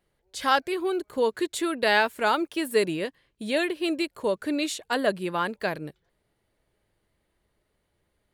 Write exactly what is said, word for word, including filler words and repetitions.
چھاتہِ ہُنٛد کھوکھہٕ چھُ ڈایافرام کہِ ذٔریعہٕ یٔڑ ہٕنٛدِ کھوکھہٕ نِش الگ یِوان کرنہٕ۔